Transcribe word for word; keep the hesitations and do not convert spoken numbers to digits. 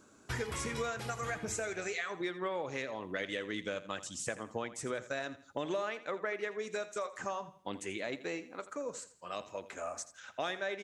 Welcome to another episode of the Albion Roar here on Radio Reverb ninety-seven point two F M, online at radio reverb dot com, on D A B, and of course on our podcast. I'm A D